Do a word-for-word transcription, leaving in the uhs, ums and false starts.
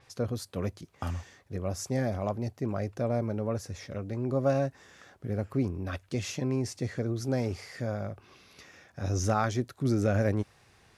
devatenáctého století. Ano. Kdy vlastně hlavně ty majitelé jmenovali se Schildingové, byli takový natěšený z těch různých zážitků ze zahraničí.